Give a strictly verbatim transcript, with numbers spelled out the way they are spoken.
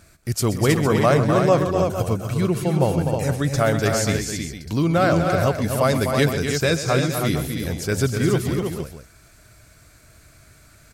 It's a way to remind your loved one of a beautiful moment every time they see it. Blue Nile can help you find the gift that says how you feel and says it beautifully.